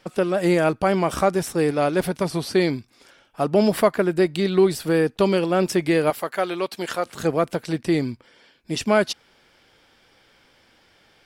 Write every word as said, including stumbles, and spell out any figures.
אלפיים ואחת עשרה לאלפת הסוסים. האלבום הופק על ידי גיל לואיס ותומר לנציגר, הפקה ללא תמיכת חברת תקליטים. נשמע את